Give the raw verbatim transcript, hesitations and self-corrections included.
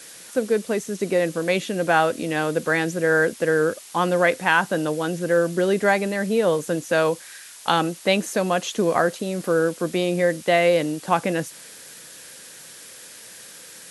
Some good places to get information about, you know, the brands that are that are on the right path and the ones that are really dragging their heels. And so um, thanks so much to our team for, for being here today and talking to us.